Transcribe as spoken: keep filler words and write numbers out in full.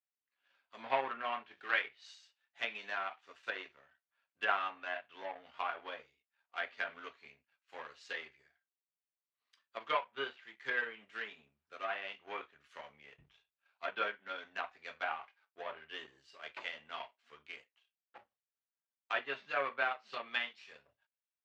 I'm holding on to grace, hanging out for favor. Down that long highway, I come looking for a savior. I've got this recurring dream that I ain't woken from yet. I don't know nothing about what it is I cannot forget. I just know about some mansion